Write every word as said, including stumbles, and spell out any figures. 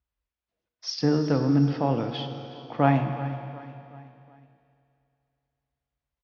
Still the woman follows, crying.